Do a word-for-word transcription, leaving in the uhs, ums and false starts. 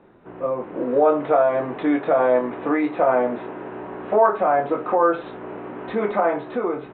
of one time, two times, three times, four times. Of course, two times two is